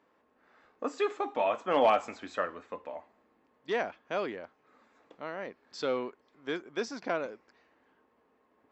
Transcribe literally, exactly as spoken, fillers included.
Let's do football. It's been a while since we started with football. Yeah, hell yeah. All right. So this this is kind of